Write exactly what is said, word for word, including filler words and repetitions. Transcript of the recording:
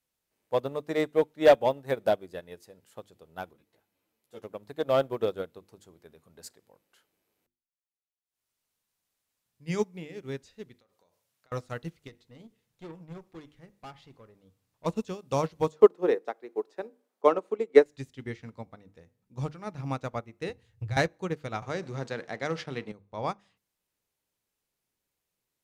পদোন্নতির এই প্রক্রিয়া বন্ধের দাবি জানিয়েছেন সচেতন নাগরিকরা। চট্টগ্রাম থেকে নয়ন বড়ুয়াজয়ের তথ্য ছবিতে দেখুন ডেস্ক রিপোর্ট। নিয়োগ নিয়ে রয়েছে বিতর্ক। কারো সার্টিফিকেট নেই, কেউ নিয়োগ পরীক্ষায় পাশই করেনি, অথচ দশ বছর ধরে চাকরি করছেন কর্ণফুলী গ্যাস ডিস্ট্রিবিউশন কোম্পানিতে। ঘটনা ধামাচাপা দিতে গায়েব করে ফেলা হয় দুই হাজার এগারো সালে নিয়োগ পাওয়া